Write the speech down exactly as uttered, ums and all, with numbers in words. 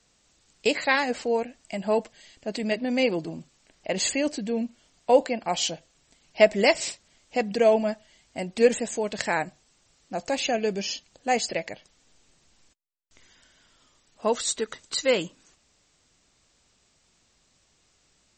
Ik ga ervoor en hoop dat u met me mee wilt doen. Er is veel te doen, ook in Assen. Heb lef, heb dromen en durf ervoor te gaan. Natasja Lubbers, lijsttrekker. Hoofdstuk twee.